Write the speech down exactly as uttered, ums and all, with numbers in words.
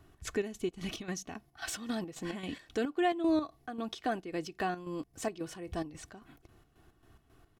作らせていただきました。あ、そうなんですね、はい、どのくらいの、あの期間というか時間作業されたんですか？